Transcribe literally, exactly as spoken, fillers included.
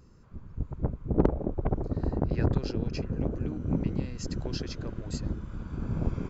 Я тоже очень люблю, у меня есть кошечка Муся.